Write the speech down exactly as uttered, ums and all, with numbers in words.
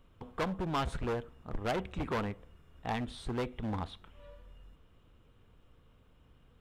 Come to mask layer, right click on it and select mask.